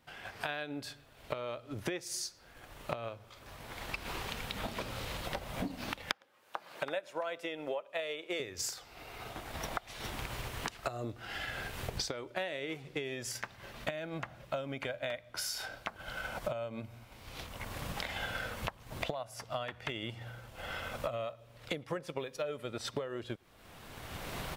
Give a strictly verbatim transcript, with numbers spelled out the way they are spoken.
And uh, this, uh, and let's write in what A is. Um, so A is m omega x um, plus I P. Uh, in principle, it's over the square root of